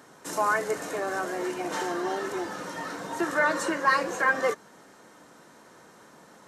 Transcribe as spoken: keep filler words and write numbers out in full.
For the children, it's amazing. Super relaxed from the